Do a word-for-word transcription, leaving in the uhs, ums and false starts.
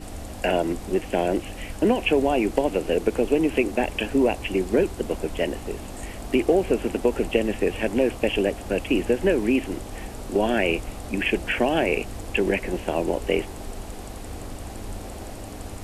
um, with science. I'm not sure why you bother, though, because when you think back to who actually wrote the book of Genesis, the authors of the book of Genesis had no special expertise. There's no reason why you should try to reconcile what they